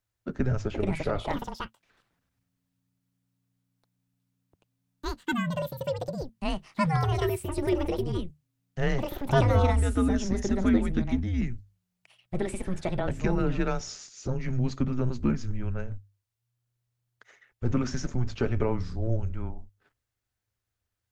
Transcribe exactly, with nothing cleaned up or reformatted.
A criança achou muito chato. É, a minha adolescência foi muito querido. É, a minha adolescência foi muito querido. A adolescência foi muito Charlie Brown. Aquela geração de música dos anos dois mil, né? A adolescência foi muito Charlie Brown Júnior